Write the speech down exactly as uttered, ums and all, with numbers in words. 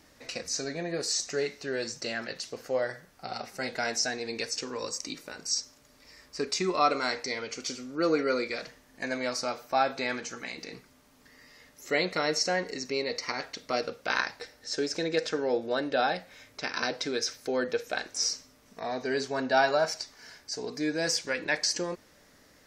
Okay, so they're going to go straight through his damage before uh, Frank Einstein even gets to roll his defense. So two automatic damage, which is really, really good. And then we also have five damage remaining. Frank Einstein is being attacked by the back, so he's going to get to roll one die to add to his four defense. Uh, there is one die left, so we'll do this right next to him.